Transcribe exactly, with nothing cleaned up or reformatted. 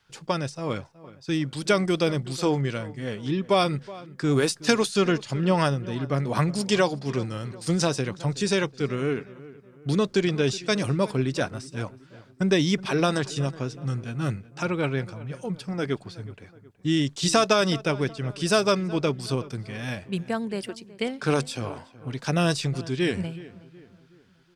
초반에 싸워요. 그래서 이 무장교단의 무서움이라는 게 일반 그 웨스테로스를 점령하는데 일반 왕국이라고 부르는 군사 세력, 정치 세력들을 무너뜨린다는 시간이 얼마 걸리지 않았어요. 근데 이 반란을 진압하는 데는 타르가렌 가문이 엄청나게 고생을 해요. 이 기사단이 있다고 했지만 기사단보다 무서웠던 게 민병대 조직들. 그렇죠. 우리 가난한 친구들이 네.